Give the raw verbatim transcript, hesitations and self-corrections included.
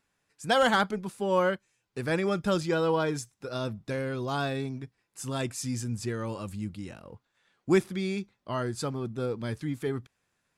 It's never happened before. If anyone tells you otherwise, uh, they're lying. It's like season zero of Yu-Gi-Oh! With me are some of the my three favorite